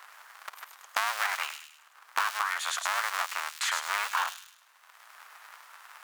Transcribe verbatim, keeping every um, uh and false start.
Already, Bob Myers is already looking to re-up.